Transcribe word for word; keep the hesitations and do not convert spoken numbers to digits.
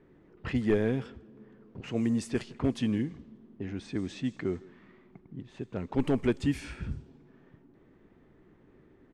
prière pour son ministère qui continue. Et je sais aussi que c'est un contemplatif